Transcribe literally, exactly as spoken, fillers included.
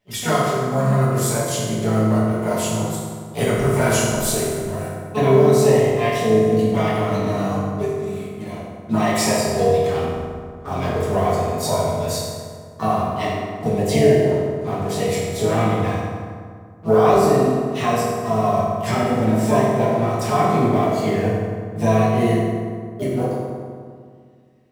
Extraction one hundred percent should be done by professionals in a professional safe environment. And I want to say, actually, thinking back on it now, with the, you know, non-accessibility comment, comment with rosin and solventless, um, and the material conversation surrounding that, rosin has uh, kind of an effect that we're not talking about here, that it, it